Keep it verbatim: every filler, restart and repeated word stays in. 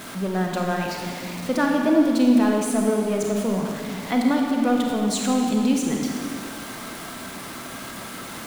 You learned aright that I had been in the Doon Valley several years before, and might be brought upon strong inducement